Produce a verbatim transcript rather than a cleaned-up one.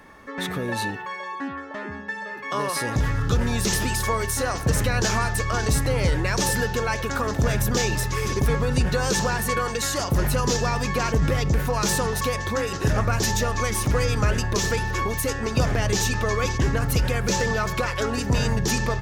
It's crazy. Listen. Uh, good music speaks for itself. It's kinda hard to understand. Now it's looking like a complex maze. If it really does, why is it on the shelf? And tell me why we gotta beg before our songs get played. I'm about to jump, let's spray. My leap of faith will take me up at a cheaper rate. Now take everything I've got and leave me in the deeper